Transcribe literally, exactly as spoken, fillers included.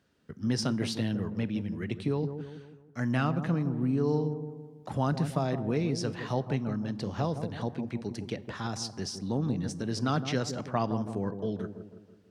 misunderstand or maybe even ridicule are now becoming real quantified ways of helping our mental health and helping people to get past this loneliness that is not just a problem for older